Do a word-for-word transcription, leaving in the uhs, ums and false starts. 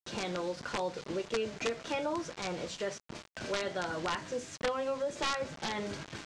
candles called liquid drip candles, and it's just where the wax is spilling over the sides, and